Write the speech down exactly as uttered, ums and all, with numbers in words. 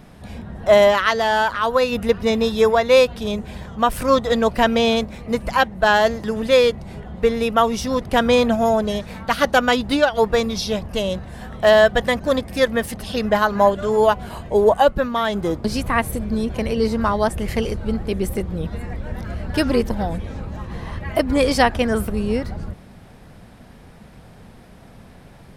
على عوايد لبنانية، ولكن مفروض إنه كمان نتقبل الأولاد باللي موجود كمان هون حتى ما يضيعوا بين الجهتين. أه بدنا نكون كتير مفتحين بهالموضوع و open minded. جيت على سيدني، كان إلي جمعة واصلة خلقت بنتي بسيدني، كبرت هون. ابني إجا كان صغير